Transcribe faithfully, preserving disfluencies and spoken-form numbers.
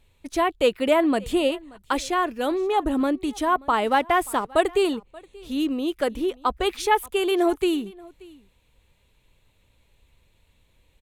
च्या टेकड्यांमध्ये अशा रम्य भ्रमंतीच्या पायवाटा सापडतील ही मी कधी अपेक्षाच केली नव्हती.